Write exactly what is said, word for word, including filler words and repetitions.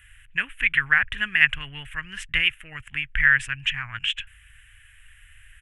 No figure wrapped in a mantle will from this day forth leave Paris unchallenged.